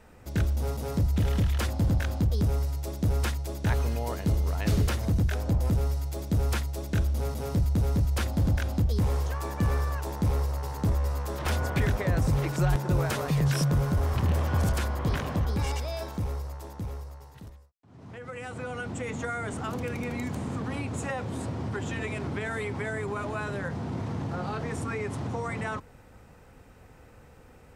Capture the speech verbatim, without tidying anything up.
McLemore and Riley. It's PureCast, exactly the way I like it. Hey everybody, how's it going? I'm Chase Jarvis. I'm going to give you three tips for shooting in very, very wet weather. Uh, obviously, it's pouring down.